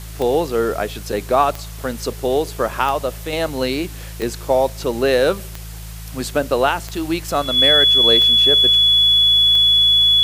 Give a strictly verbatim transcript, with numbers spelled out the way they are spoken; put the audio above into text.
principles, or I should say God's principles for how the family is called to live. We spent the last two weeks on the marriage relationship. It's